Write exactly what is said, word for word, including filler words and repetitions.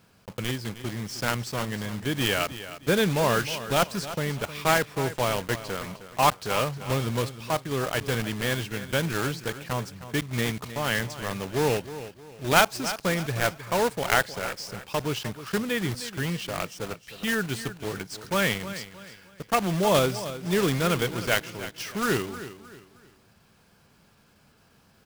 companies, including Samsung and Nvidia. Then in March, Lapsus claimed a high-profile victim, Okta, one of the most popular identity management vendors that counts big-name clients around the world. Lapsus claimed to have powerful access and published incriminating screenshots that appeared to support its claims. The problem was, nearly none of it was actually true.